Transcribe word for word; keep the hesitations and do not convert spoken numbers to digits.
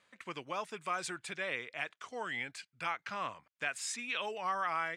with a wealth advisor today at corient dot com. That's C O R I